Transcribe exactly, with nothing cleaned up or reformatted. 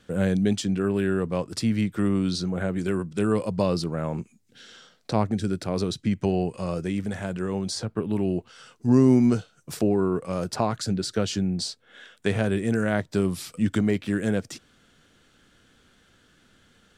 I had mentioned earlier about the T V crews and what have you. There were there were a buzz around talking to the Tazos people. Uh, they even had their own separate little room for uh, talks and discussions. They had an interactive, you can make your N F T